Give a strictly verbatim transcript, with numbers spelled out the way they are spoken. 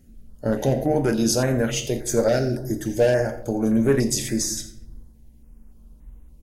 Un concours de design architectural est ouvert pour le nouvel édifice.